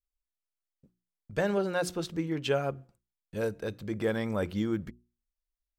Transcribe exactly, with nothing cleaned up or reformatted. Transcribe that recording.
Ben, wasn't that supposed to be your job at, at the beginning? Like you would be